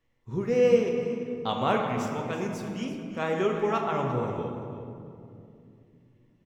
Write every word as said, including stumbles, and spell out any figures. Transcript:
হুৰে! আমাৰ গ্ৰীষ্মকালীন ছুটী কাইলৈৰ পৰা আৰম্ভ হ'ব।